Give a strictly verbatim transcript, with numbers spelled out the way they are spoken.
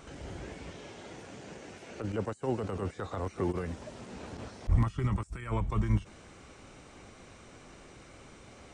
Для поселка так вообще хороший уровень. Машина постояла под инж...